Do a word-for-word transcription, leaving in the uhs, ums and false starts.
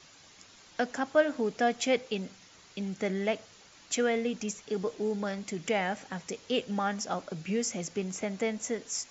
A couple who tortured an intellectually disabled woman to death after eight months of abuse has been sentenced